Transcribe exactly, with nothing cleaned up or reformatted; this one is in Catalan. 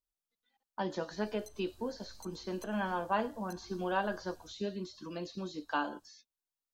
Els jocs d'aquest tipus es concentren en el ball o en simular l'execució d'instruments musicals.